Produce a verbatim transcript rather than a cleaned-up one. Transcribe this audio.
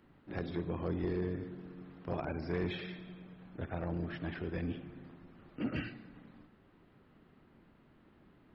تجربه های با ارزش و فراموش نشدنی.